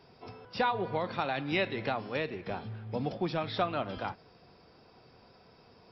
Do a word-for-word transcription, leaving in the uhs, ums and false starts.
家务活看来你也得干，我也得干，我们互相商量着干。